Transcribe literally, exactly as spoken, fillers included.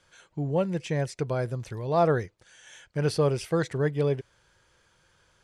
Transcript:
who won the chance to buy them through a lottery. Minnesota's first regulated